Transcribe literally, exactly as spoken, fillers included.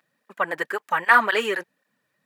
பண்ணதுக்கு பண்ணாமலே இரு